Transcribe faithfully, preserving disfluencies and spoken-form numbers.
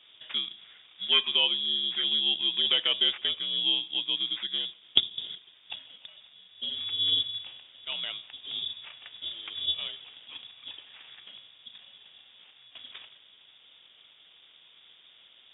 Cause work with all the unions and we will we'll bring back our best thinking and we'll we'll go do this again. No, ma'am. All right.